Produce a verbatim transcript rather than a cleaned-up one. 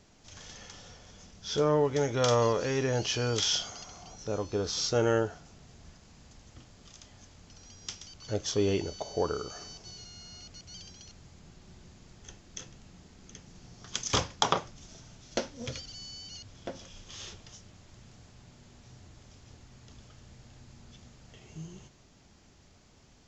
So we're going to go eight inches. That'll get us center. Actually eight and a quarter.